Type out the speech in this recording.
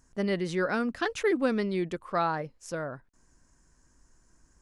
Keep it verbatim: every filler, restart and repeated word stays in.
Then it is your own countrywomen you decry, sir.